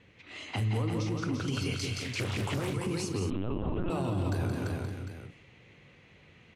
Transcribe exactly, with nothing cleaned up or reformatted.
And once you complete it, your greatness will no longer